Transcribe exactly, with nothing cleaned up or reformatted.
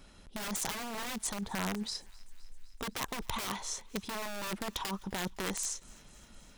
Yes, I'm worried sometimes, but that will pass if you will never talk about this.